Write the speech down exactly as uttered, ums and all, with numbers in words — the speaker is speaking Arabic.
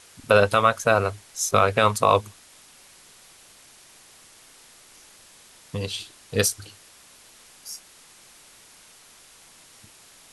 بدأتها معاك سهلة بس بعد كده نصعب. ماشي اسأل.